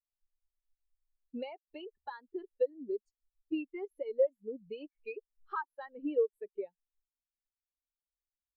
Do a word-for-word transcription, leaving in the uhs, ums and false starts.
ਮੈਂ pink panther film ਵਿੱਚ Peter sailors ਨੂੰ ਦੇਖ ਕੇ ਹਾਸਾ ਨਹੀਂ ਰੋਕ ਸਕਿਆ।